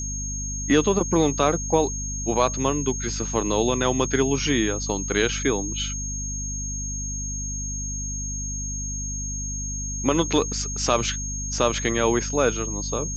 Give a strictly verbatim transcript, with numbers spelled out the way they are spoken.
E eu estou-te a perguntar qual. O Batman do Christopher Nolan é uma trilogia, são três filmes. Mas não te... sabes, sabes quem é o Heath Ledger, não sabes?